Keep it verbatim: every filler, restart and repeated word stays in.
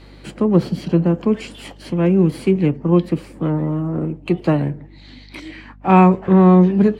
чтобы сосредоточить свои усилия против э, Китая. А э,